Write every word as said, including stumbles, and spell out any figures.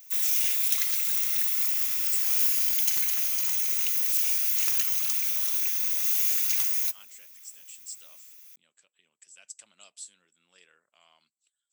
that's why I'm willing, I'm, I'm willing to give him some leeway now. I don't know whenever it comes time for the contract extension stuff, you know, you know, because that's coming up sooner than later. Um,